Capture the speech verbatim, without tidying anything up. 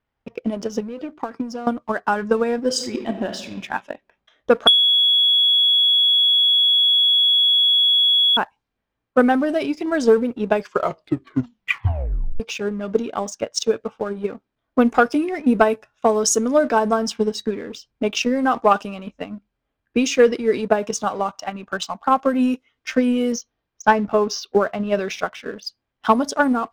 in a designated parking zone or out of the way of the street and pedestrian traffic. The Hi. Remember that you can reserve an e-bike for up to two. Make sure nobody else gets to it before you. When parking your e-bike, follow similar guidelines for the scooters. Make sure you're not blocking anything. Be sure that your e-bike is not locked to any personal property, trees, signposts, or any other structures. Helmets are not